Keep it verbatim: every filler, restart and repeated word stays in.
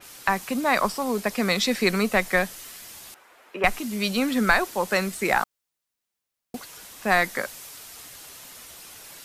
A keď ma aj oslovujú také menšie firmy, tak ja keď vidím, že majú potenciál, tak